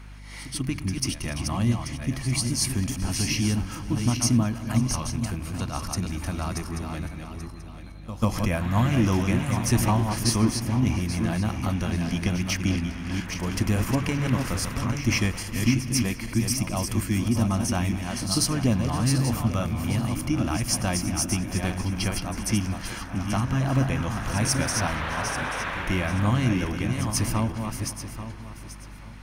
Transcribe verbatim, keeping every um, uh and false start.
So begnügt sich der neue mit höchstens fünf Passagieren und maximal eintausendfünfhundertachtzehn Liter Ladevolumen. Doch der neue Logan M C V soll ohnehin in einer anderen Liga mitspielen. Wollte der Vorgänger noch das praktische, vielzweckgünstige Auto für jedermann sein, so soll der neue offenbar mehr auf die Lifestyle-Instinkte der Kundschaft abzielen und dabei aber dennoch preiswert sein. Der neue Logan M C V